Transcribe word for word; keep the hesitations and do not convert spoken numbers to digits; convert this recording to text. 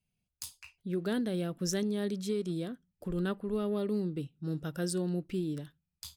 Uganda yakuzannya Algeria ku lunaku lwa Walumbe mu mpaka z'omupiira.